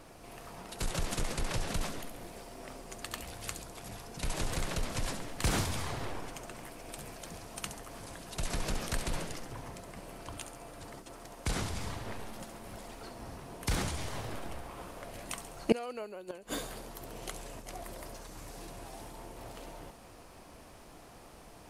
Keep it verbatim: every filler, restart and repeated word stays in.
No, no, no, no.